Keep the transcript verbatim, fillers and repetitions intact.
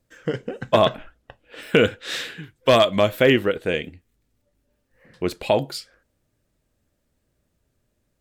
but but my favourite thing was Pogs.